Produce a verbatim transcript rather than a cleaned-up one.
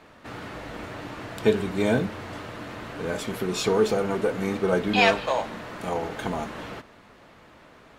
Hit it again. It asked me for the source. I don't know what that means, but I do know. Cancel. Oh, come on.